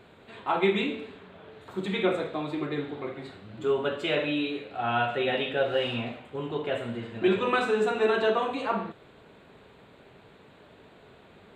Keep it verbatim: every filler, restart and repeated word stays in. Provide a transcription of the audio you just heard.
आगे भी कुछ भी कर सकता हूँ उसी मटेरियल को पढ़ के। जो बच्चे अभी तैयारी कर रहे हैं उनको क्या संदेश देना? बिल्कुल मैं सजेशन देना चाहता हूँ कि अब